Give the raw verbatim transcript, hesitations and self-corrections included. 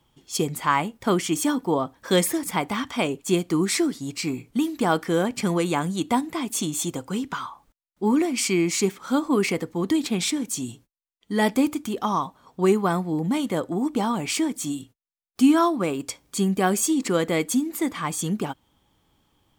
选材、透视效果和色彩搭配皆独树一帜，令表壳成为洋溢当代气息的瑰宝。无论是 Schiff 呵护舍的不对称设计， La Date Dior 委婉妩媚的无表耳设计， Dior Weight 精雕细琢的金字塔形表